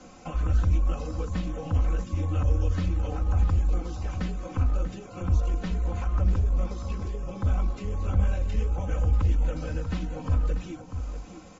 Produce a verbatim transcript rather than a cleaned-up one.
احلى خليفه هو زيرو، احلى زيرو هو خيرو، حتى حكيتنا مش كحكيتهم، حتى ضيفنا مش كيفيكم، حتى ميتنا مش كبيرهم، مهم كيفنا مناكيبهم، مهم كيفنا مناكيبهم حتى كيفهم.